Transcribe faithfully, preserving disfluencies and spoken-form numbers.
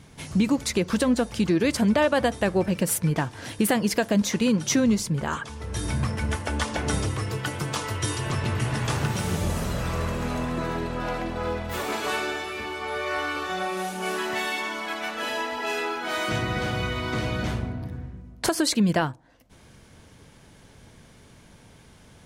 미국 측에 부정적 기류를 전달받았다고 밝혔습니다. 이상 이 시각 간추린 주요 뉴스입니다. 첫 소식입니다.